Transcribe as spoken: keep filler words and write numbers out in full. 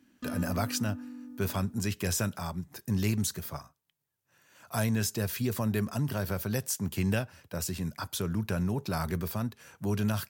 Ein Erwachsener befanden sich gestern Abend in Lebensgefahr. Eines der vier von dem Angreifer verletzten Kinder, das sich in absoluter Notlage befand, wurde nach